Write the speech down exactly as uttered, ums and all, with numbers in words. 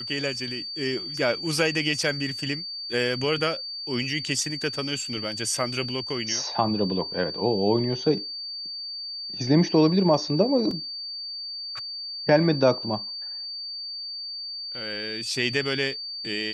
Çok eğlenceli. Ee, ya uzayda geçen bir film. Ee, bu arada oyuncuyu kesinlikle tanıyorsundur bence. Sandra Bullock oynuyor. Sandra Bullock, evet. O, o oynuyorsa izlemiş de olabilirim aslında ama gelmedi de aklıma. Ee, şeyde böyle e,